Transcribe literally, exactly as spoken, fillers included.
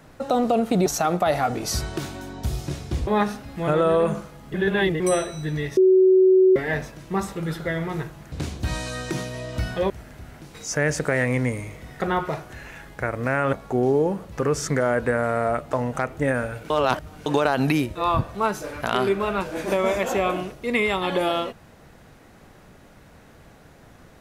Tonton video sampai habis. Mas, mau halo. Ini ini dua jenis P S. Mas lebih suka yang mana? Halo. Saya suka yang ini. Kenapa? Karena leku, terus nggak ada tongkatnya. Oh lah, gue Randi. Oh, Mas, nah. Pilih mana? T W S yang ini yang ada